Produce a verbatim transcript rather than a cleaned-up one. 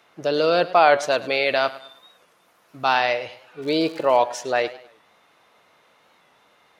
The lower parts are made up by weak rocks like